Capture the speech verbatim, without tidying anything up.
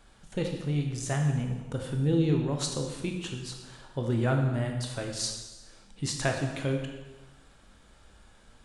pathetically examining the familiar Rostov features of the young man's face. His tattered coat,